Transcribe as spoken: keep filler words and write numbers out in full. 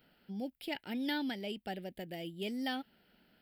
ಮುಖ್ಯ ಅಣ್ಣಾಮಲೈ ಪರ್ವತದ ಎಲ್ಲಾ